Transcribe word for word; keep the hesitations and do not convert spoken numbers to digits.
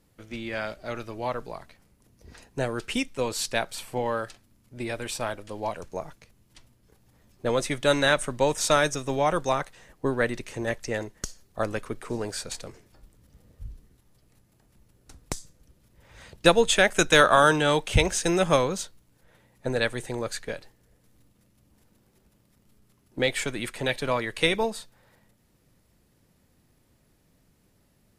the uh, out of the water block. Now repeat those steps for the other side of the water block. Now once you've done that for both sides of the water block, we're ready to connect in our liquid cooling system. Double check that there are no kinks in the hose and that everything looks good. Make sure that you've connected all your cables.